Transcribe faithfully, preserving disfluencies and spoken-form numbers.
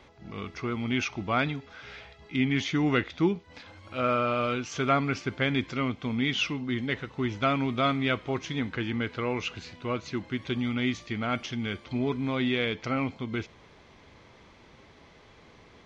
čujemo Nišku banju i Niš je uvek tu. sedamnaest stepeni trenutno u Nišu i nekako iz dana u dan ja počinjem, kad je meteorološka situacija u pitanju, na isti način. Tmurno je, trenutno bez